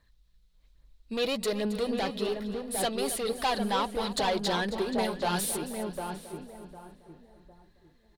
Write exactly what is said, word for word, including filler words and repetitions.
ਮੇਰੇ ਜਨਮਦਿਨ ਦਾ ਕੇਕ ਸਮੇਂ ਸਿਰ ਘਰ ਨਾ ਪਹੁੰਚਾਏ ਜਾਣ 'ਤੇ ਮੈਂ ਉਦਾਸ ਸੀ।